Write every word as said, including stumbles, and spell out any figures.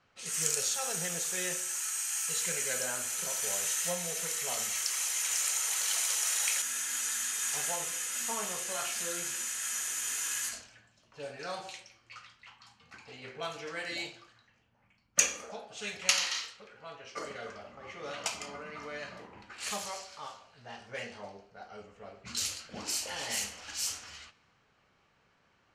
If you're in the southern hemisphere, it's going to go down clockwise. One more quick plunge. And one final flash through. Turn it off. Get your plunger ready. Pop the sink out. Put the plunger straight over. Make sure that doesn't go anywhere. Cover up that vent hole, that overflow. And